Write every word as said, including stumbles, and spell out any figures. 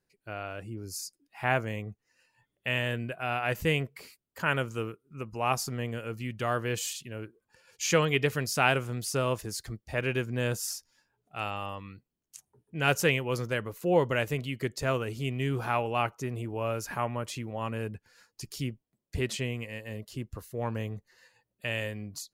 uh, he was having. And uh, I think kind of the, the blossoming of Yu Darvish, you know, showing a different side of himself, his competitiveness, um, not saying it wasn't there before, but I think you could tell that he knew how locked in he was, how much he wanted to keep pitching and, and keep performing. And